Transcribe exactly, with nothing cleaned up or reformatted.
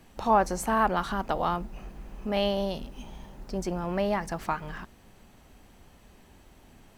พอจะทราบแล้วค่ะแต่ว่าไม่จริงๆเราไม่อยากจะฟังค่ะ